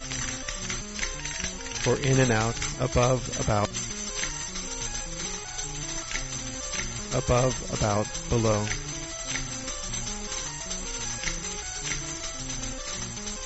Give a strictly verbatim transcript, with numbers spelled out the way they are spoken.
For in and out, above, about, above, about, below.